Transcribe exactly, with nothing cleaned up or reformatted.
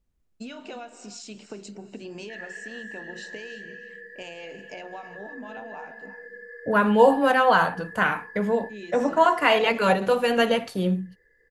E o que eu assisti, que foi tipo o primeiro, assim, que eu gostei, é, é O Amor Mora ao Lado. O Amor Mora ao Lado, tá. Eu vou, eu vou Isso. colocar ele agora. Eu tô vendo ele aqui.